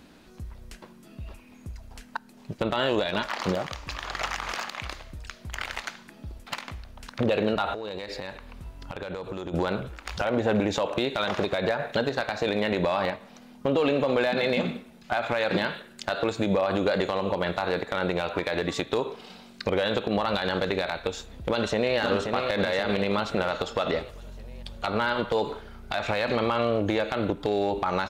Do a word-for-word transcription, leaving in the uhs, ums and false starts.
Kentangnya juga enak ya. Dari Mentaku ya guys ya, harga dua puluh ribuan. Kalian bisa beli Shopee, kalian klik aja, nanti saya kasih linknya di bawah ya. Untuk link pembelian ini air fryernya saya tulis di bawah juga di kolom komentar, jadi kalian tinggal klik aja di situ. Harganya cukup murah, nggak nyampe tiga ratus. Cuman di sini harus pakai daya minimal sembilan ratus watt ya, karena untuk air fryer memang dia kan butuh panas